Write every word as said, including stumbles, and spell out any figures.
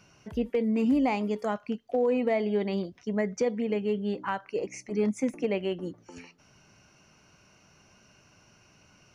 Market पे नहीं लाएंगे तो आपकी कोई वैल्यू नहीं। कीमत जब भी लगेगी आपके एक्सपीरियंसेस की लगेगी।